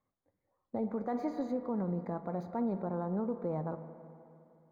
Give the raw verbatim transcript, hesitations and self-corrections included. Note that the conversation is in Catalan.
La importància socioeconòmica per a Espanya i per a la Unió Europea del